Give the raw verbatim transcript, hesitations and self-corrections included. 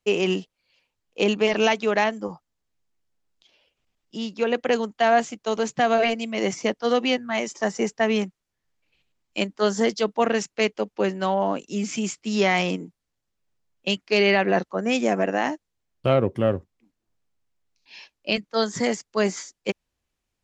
el, el verla llorando. Y yo le preguntaba si todo estaba bien y me decía, todo bien, maestra, sí está bien. Entonces yo por respeto pues no insistía en, en querer hablar con ella, ¿verdad? Claro, claro. Entonces pues eh,